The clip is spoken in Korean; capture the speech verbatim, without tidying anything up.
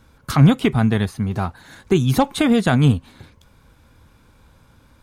강력히 반대를 했습니다. 근데 이석채 회장이